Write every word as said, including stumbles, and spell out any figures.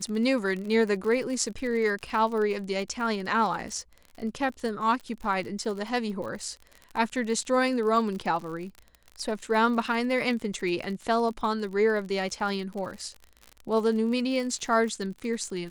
maneuvered near the greatly superior cavalry of the Italian allies, and kept them occupied until the heavy horse, after destroying the Roman cavalry, swept round behind their infantry and fell upon the rear of the Italian horse, while the Numidians charged them fiercely